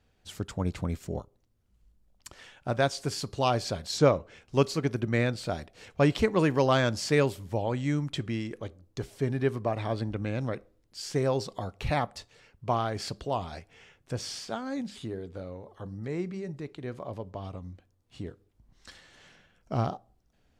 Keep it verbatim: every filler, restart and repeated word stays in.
for twenty twenty-four. Uh, that's the supply side. So let's look at the demand side. Well, you can't really rely on sales volume to be like definitive about housing demand, right? Sales are capped by supply. The signs here, though, are maybe indicative of a bottom here. Uh,